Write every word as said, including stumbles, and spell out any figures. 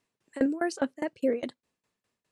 Memoirs of that period.